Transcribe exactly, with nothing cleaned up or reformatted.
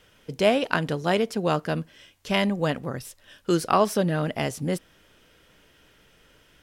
Today, I'm delighted to welcome Ken Wentworth, who's also known as Mister